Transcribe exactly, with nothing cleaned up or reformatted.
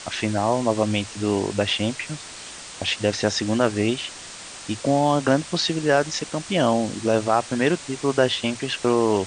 a final novamente do, da Champions. Acho que deve ser a segunda vez. E com a grande possibilidade de ser campeão, levar o primeiro título da Champions pro,